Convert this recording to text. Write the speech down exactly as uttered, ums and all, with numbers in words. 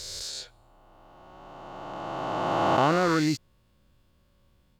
Honorary